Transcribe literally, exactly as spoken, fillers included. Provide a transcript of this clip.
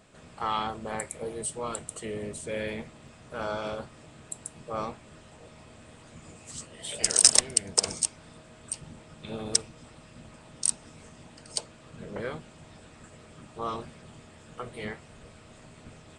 I'm back. I just want to say, uh, well, can't really do anything. Uh, there we go. Well, I'm here.